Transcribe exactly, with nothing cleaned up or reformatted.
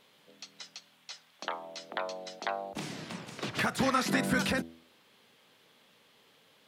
Katona steht für Ken.